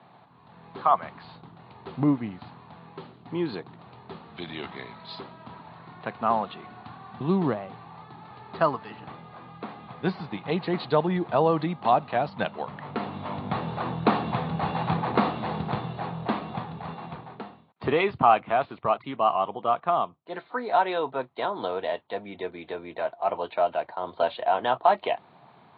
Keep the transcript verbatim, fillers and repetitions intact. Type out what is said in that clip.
Comics. Movies. Music. Video games. Technology. Blu-ray. Television. This is the H H W L O D Podcast Network. Today's podcast is brought to you by Audible dot com. Get a free audiobook download at w w w dot audible trial dot com slash out now podcast.